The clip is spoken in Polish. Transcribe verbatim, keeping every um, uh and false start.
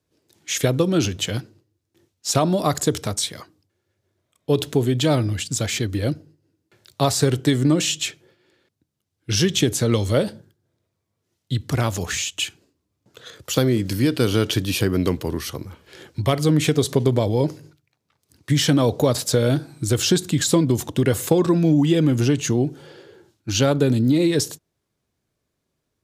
Świadome życie, samoakceptacja, odpowiedzialność za siebie, asertywność, życie celowe i prawość. Przynajmniej dwie te rzeczy dzisiaj będą poruszone. Bardzo mi się to spodobało. Piszę na okładce, ze wszystkich sądów, które formułujemy w życiu, żaden nie jest